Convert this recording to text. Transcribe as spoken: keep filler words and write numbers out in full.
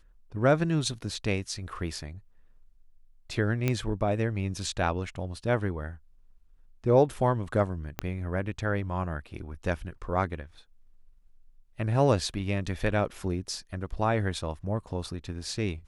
The revenues of the states increasing, tyrannies were by their means established almost everywhere, the old form of government being hereditary monarchy with definite prerogatives. And Hellas began to fit out fleets and apply herself more closely to the sea.